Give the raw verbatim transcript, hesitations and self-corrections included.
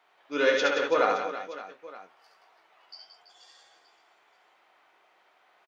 durante a temporada.